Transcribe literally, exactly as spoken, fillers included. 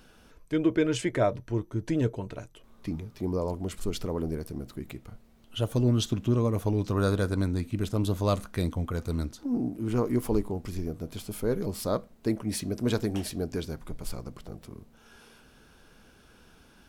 Tendo apenas ficado porque tinha contrato. Tinha, tinha mudado algumas pessoas que trabalham diretamente com a equipa. Já falou na estrutura, agora falou de trabalhar diretamente na equipa. Estamos a falar de quem, concretamente? Eu, já, eu falei com o Presidente na terça-feira, ele sabe, tem conhecimento, mas já tem conhecimento desde a época passada, portanto...